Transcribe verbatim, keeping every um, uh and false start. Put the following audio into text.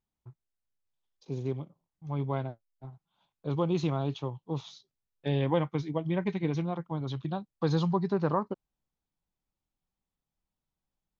Sí, sí, sí, muy, muy buena. Es buenísima, de hecho. Uf. Eh, bueno, pues igual, mira que te quería hacer una recomendación final. Pues es un poquito de terror,